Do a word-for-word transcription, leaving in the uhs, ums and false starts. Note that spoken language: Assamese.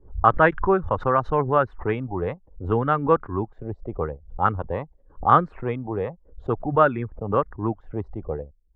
আটাইতকৈ সচৰাচৰ হোৱা ষ্ট্ৰেইনবোৰে যৌনাংগত ৰোগ সৃষ্টি কৰে, আনহাতে আন ষ্ট্ৰেইনবোৰে চকু বা লিম্ফ নোডত ৰোগ সৃষ্টি কৰে।